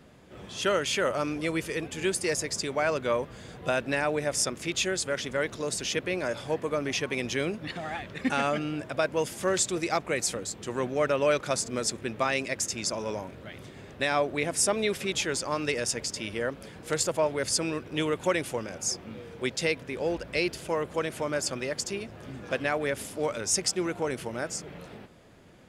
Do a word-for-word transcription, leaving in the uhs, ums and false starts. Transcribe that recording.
Sure, sure. Um, you know, we've introduced the S X T a while ago, but now we have some features. We're actually very close to shipping. I hope we're going to be shipping in June. All right. um, but we'll first do the upgrades first to reward our loyal customers who've been buying X Ts all along. Right. Now, we have some new features on the S X T here. First of all, we have some new recording formats. Mm. We take the old eight four recording formats from the X T, mm. but now we have four, uh, six new recording formats.